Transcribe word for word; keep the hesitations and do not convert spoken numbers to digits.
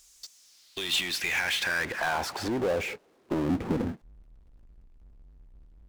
Please use the hashtag AskZBrush on Twitter.